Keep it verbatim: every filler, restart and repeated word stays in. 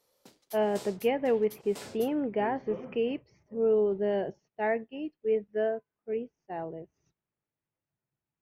Uh, together with his team, Gus escapes through the Stargate with the Chrysalis.